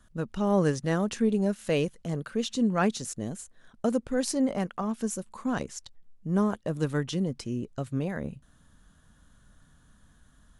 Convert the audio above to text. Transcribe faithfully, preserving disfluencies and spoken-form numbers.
But Paul is now treating of faith and Christian righteousness of the person and office of Christ, not of the virginity of Mary.